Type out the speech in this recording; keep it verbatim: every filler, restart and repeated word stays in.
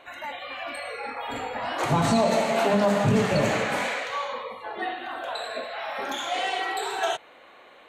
Masuk uno free throw.